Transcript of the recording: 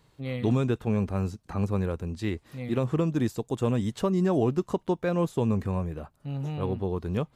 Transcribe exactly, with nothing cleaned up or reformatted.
예. 노무현 대통령 당, 당선이라든지 예. 이런 흐름들이 있었고 저는 이천이 년 월드컵도 빼놓을 수 없는 경험이다 음흠. 라고 보거든요.